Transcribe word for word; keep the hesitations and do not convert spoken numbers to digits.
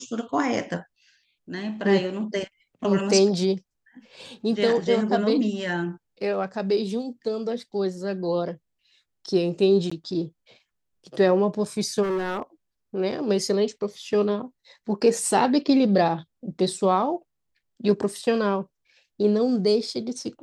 postura correta, né? Para En- eu não ter problemas Entendi. de, Então, de eu acabei, ergonomia. eu acabei juntando as coisas agora, que eu entendi que, que tu é uma profissional, né? Uma excelente profissional, porque sabe equilibrar o pessoal e o profissional, e não deixa de se